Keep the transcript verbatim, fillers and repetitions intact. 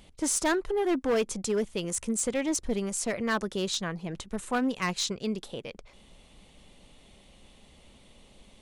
To stump another boy to do a thing is considered as putting a certain obligation on him to perform the action indicated.